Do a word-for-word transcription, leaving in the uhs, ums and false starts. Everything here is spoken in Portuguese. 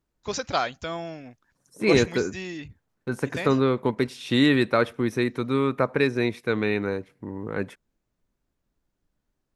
concentrar. Então, Sim, gosto eu muito tô- de. essa questão Entende? do competitivo e tal, tipo, isso aí tudo tá presente também, né? Tipo, a